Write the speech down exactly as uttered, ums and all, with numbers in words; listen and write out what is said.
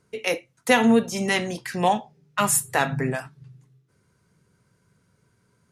est thermodynamiquement instable.